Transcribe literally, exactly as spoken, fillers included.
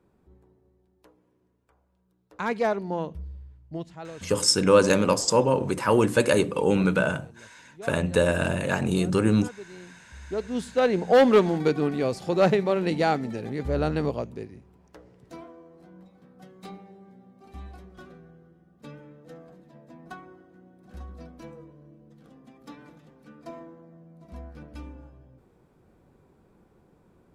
اگر ما متلاشی الشخص اللي هو زعيم العصابة وبيتحول فجأة يبقى أم بقى. یا فأنت انقلاب يعني دور دنیا المخ... بدیم یا دوست داریم عمرمون به دنیاست، خدا این ما رو نگه می‌داره، میگه فعلا نمیخواد بدی.